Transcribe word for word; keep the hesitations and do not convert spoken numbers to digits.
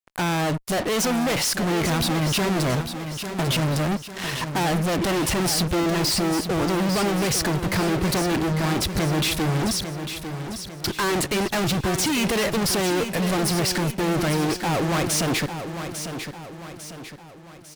Uh, that there's a risk when you go out on an agenda, agenda uh, that then it tends to be mostly, or you run a risk of becoming predominantly white privileged females. And in L G B T, that it also runs a risk of being very uh, white-centric.